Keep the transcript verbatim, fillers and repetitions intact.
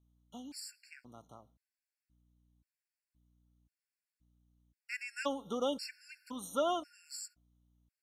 Isso que é o Natal. Ele não, durante muitos anos,